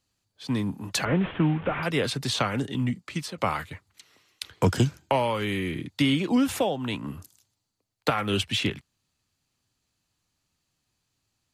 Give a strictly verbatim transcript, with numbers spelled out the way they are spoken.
sådan en, en tegnestue, der har de altså designet en ny pizzabakke. Okay. Og øh, det er ikke udformningen, der er noget specielt.